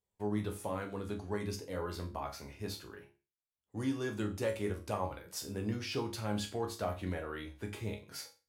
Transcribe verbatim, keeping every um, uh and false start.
or redefine one of the greatest eras in boxing history. Relive their decade of dominance in the new Showtime sports documentary, The Kings.